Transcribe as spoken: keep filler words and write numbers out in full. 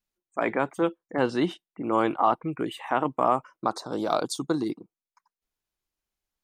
weigerte er sich, die neuen Arten durch Herbarmaterial zu belegen.